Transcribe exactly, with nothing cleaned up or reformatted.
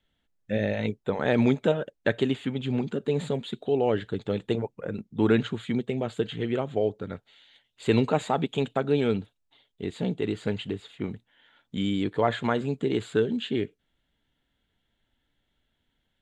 É, então, é muita, é aquele filme de muita tensão psicológica. Então, ele tem, é, durante o filme tem bastante reviravolta, né? Você nunca sabe quem que tá ganhando. Esse é o interessante desse filme. E o que eu acho mais interessante,